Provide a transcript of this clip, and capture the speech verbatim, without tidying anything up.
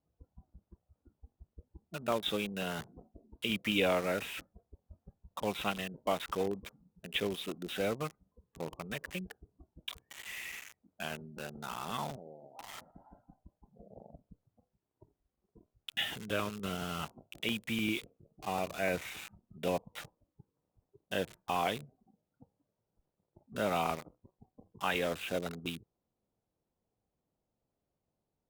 and also in uh, A P R S, call sign and passcode, and chose the server for connecting. And uh, now down uh, A P R S dot F I there are I R seven B